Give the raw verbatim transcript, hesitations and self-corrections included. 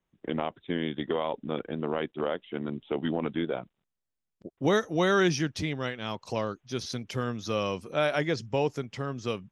an opportunity to go out in the in the right direction, and so we want to do that. Where where is your team right now, Clark? Just in terms of, I guess, both in terms of